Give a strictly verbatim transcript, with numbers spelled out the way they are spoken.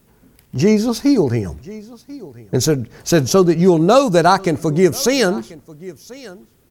Jesus healed him. Jesus healed him. And said, said, so that you'll know that I can forgive sins.